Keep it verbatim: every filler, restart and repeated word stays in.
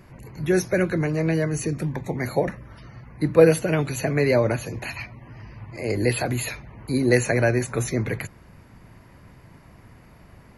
Yo espero que mañana ya me sienta un poco mejor y pueda estar aunque sea media hora sentada. Eh, les aviso y les agradezco siempre que...